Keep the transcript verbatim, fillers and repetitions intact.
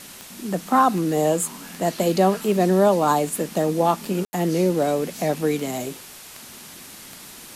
The problem is that they don't even realize that they're walking a new road every day.